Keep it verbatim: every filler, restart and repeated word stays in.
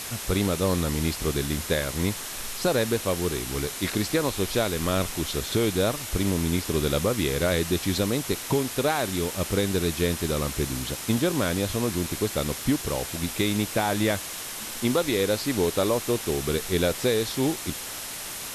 prima donna ministro degli interni, sarebbe favorevole. Il cristiano sociale Markus Söder, primo ministro della Baviera, è decisamente contrario a prendere gente da Lampedusa. In Germania sono giunti quest'anno più profughi che in Italia. In Baviera si vota l'otto ottobre e la C S U,